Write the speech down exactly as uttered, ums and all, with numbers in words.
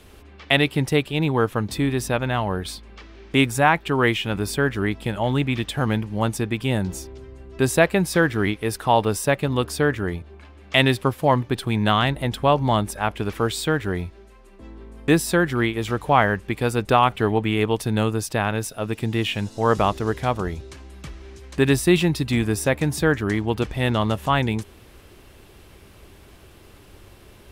and it can take anywhere from two to seven hours. The exact duration of the surgery can only be determined once it begins. The second surgery is called a second look surgery, and is performed between nine and twelve months after the first surgery. This surgery is required because a doctor will be able to know the status of the condition or about the recovery. The decision to do the second surgery will depend on the findings